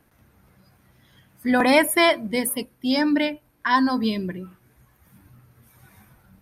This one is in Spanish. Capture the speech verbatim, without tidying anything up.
Florece de septiembre a noviembre.